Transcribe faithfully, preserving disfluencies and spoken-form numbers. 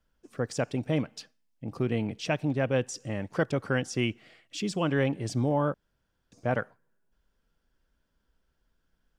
for accepting payment, including checking debits and cryptocurrency. She's wondering, is more better?